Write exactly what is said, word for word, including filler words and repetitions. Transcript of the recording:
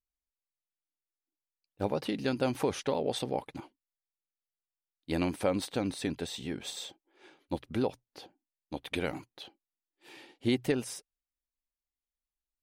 Jag var tydligen den första av oss att vakna. Genom fönstren syntes ljus. Något blått, något grönt. Hittills